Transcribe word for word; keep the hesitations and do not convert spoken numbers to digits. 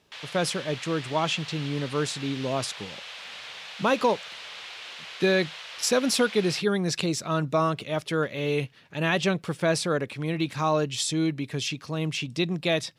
professor at George Washington University Law School. Michael, the Seventh Circuit is hearing this case en banc after a an adjunct professor at a community college sued because she claimed she didn't get